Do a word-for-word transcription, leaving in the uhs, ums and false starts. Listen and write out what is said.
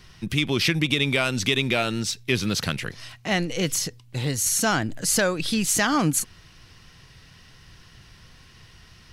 people who shouldn't be getting guns, getting guns is in this country. And it's his son. So he sounds